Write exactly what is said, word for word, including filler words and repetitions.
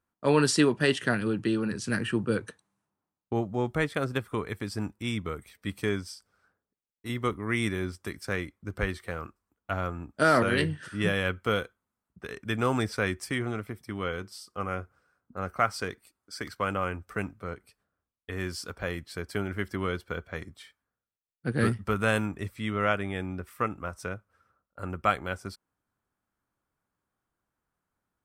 I want to see what page count it would be when it's an actual book. Well, well, page count is difficult if it's an ebook because ebook readers dictate the page count. Um, oh, so, really? Yeah, yeah. But they, they normally say two hundred fifty words on a on a classic six by nine print book is a page, so two hundred fifty words per page. Okay. But, but then if you were adding in the front matter and the back matter,